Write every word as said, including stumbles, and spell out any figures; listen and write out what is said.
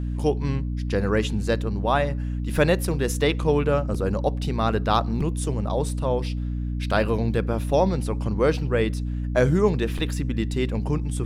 Gruppen, Generation Z und Y, die Vernetzung der Stakeholder, also eine optimale Datennutzung und Austausch, Steigerung der Performance und Conversion Rate, Erhöhung der Flexibilität und Kundenzufriedenheit